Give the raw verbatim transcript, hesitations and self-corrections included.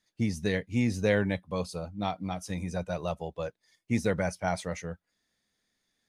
he's there. He's their Nick Bosa. Not, not saying he's at that level, but he's their best pass rusher.